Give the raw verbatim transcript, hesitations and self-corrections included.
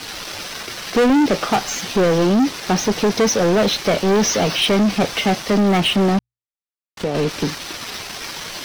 During the court's hearing, prosecutors alleged that Wu's action had threatened national security.